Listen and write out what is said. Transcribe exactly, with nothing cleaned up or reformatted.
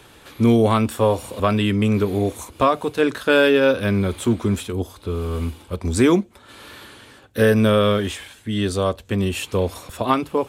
No einfach wann die Mingde och Parkhotel kräie en zukünftig auch das Museum. Und äh, ich, wie gesagt, bin ich doch verantwortlich